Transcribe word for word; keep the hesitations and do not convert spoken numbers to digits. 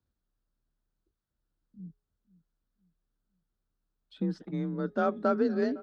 Sim, sim, mas tá, tá vivendo.